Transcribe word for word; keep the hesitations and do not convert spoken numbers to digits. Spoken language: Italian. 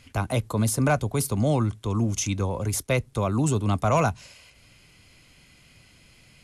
Ecco, mi è sembrato questo molto lucido rispetto all'uso di una parola